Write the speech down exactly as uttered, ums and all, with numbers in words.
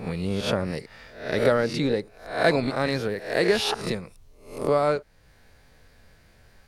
when you ain't trying, like, I guarantee you, like, I gonna be honest, like, I get shocked, you know. Well,